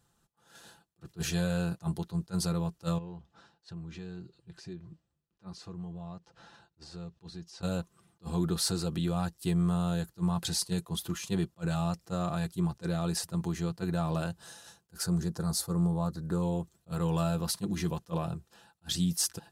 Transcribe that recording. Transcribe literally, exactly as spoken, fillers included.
Protože tam potom ten zadavatel se může jaksi transformovat z pozice toho, kdo se zabývá tím, jak to má přesně konstrukčně vypadat a, a jaký materiály se tam používat a tak dále, tak se může transformovat do role vlastně uživatele a říct,